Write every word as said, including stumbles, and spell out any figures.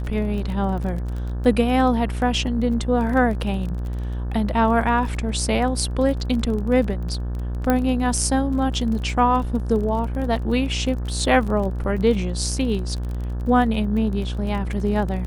period, however, the gale had freshened into a hurricane, and our after sail split into ribbons, bringing us so much in the trough of the water that we shipped several prodigious seas, one immediately after the other.